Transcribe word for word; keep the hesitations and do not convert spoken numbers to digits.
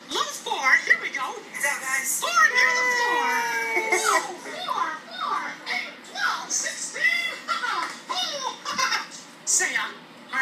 Look four. Here we go. What's up, guys? Four near the floor. Whoa, four, four, eight, twelve, sixteen. Oh, say, um.